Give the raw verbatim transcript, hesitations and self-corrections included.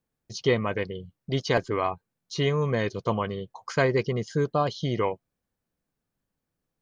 事件までに、リチャーズはチーム名とともに国際的にスーパーヒーロー